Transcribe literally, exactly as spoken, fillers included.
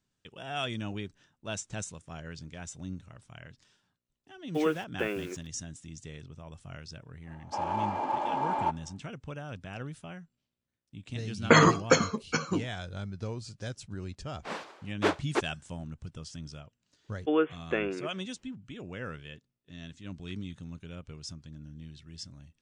well, you know, we have less Tesla fires and gasoline car fires. I mean, I'm sure that math makes any sense these days with all the fires that we're hearing. So, I mean, we got to work on this and try to put out a battery fire. You can't they, just not walk. Yeah, I mean, those that's really tough. You're going to need P FAB foam to put those things out. Right. Um, so, I mean, just be be aware of it. And if you don't believe me, you can look it up. It was something in the news recently.